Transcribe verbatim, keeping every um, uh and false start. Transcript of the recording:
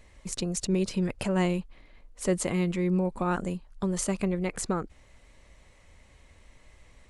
Hastings to meet him at Calais, said Sir Andrew more quietly, on the second of next month.